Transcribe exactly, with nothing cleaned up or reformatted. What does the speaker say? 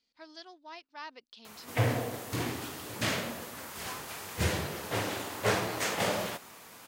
Her little white rabbit came to me.